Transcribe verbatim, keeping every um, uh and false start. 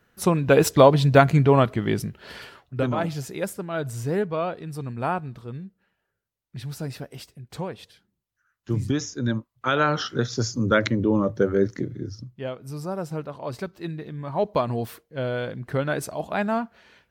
so, da ist, glaube ich, ein Dunkin' Donut gewesen. Und da genau. war ich das erste Mal selber in so einem Laden drin. Und ich muss sagen, ich war echt enttäuscht. Du bist in dem allerschlechtesten Dunkin' Donut der Welt gewesen. Ja, so sah das halt auch aus. Ich glaube, im Hauptbahnhof äh, im Kölner ist auch einer.